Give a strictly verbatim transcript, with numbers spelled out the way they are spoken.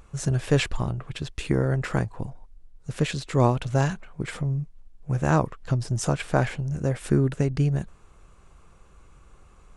as in a fish pond which is pure and tranquil. The fishes draw to that which from without comes in such fashion that their food they deem it.